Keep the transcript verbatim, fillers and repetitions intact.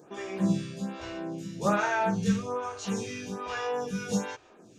Why don't you ever